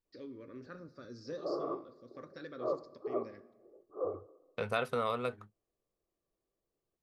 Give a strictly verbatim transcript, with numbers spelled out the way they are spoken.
قوي برضه. انا مش عارف انت ازاي اصلا اتفرجت عليه بعد ما شفت التقييم ده يعني. انت عارف انا هقول لك